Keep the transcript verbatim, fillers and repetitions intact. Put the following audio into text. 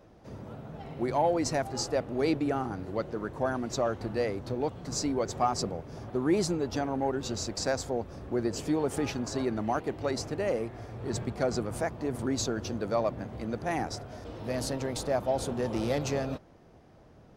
We always have to step way beyond what the requirements are today to look to see what's possible. The reason that General Motors is successful with its fuel efficiency in the marketplace today is because of effective research and development in the past. Advanced engineering staff also did the engine.